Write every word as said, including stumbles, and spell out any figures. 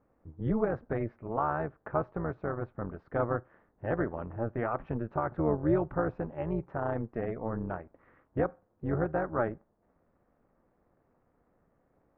U S-based live customer service from Discover. Everyone has the option to talk to a real person anytime, day or night. Yep, you heard that right.